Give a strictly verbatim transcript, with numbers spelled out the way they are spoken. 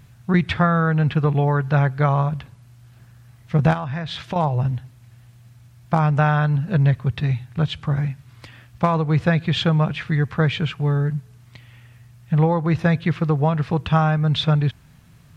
Return unto the Lord thy God, for thou hast fallen by thine iniquity. Let's pray. Father, we thank you so much for your precious word. And Lord, we thank you for the wonderful time in Sunday